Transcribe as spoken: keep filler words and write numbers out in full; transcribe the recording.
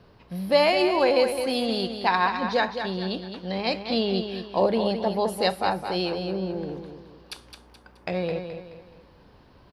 Veio esse card aqui, né, que orienta você a fazer o... É,